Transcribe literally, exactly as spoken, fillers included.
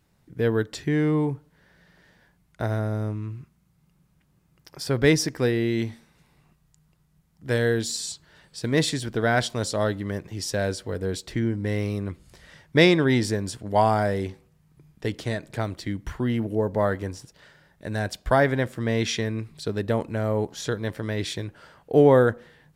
there were two. Um, so basically, there's some issues with the rationalist argument, he says, where there's two main main reasons why they can't come to pre-war bargains, and that's private information, so they don't know certain information, or